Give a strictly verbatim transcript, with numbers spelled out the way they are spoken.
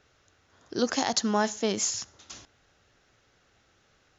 Look at my face.